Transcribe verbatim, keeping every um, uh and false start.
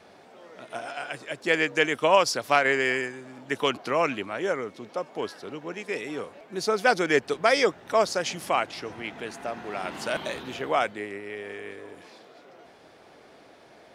a, a chiedere delle cose, a fare dei, dei controlli, ma io ero tutto a posto. Dopodiché io mi sono svegliato e ho detto, ma io cosa ci faccio qui in questa ambulanza? Eh, dice, guardi,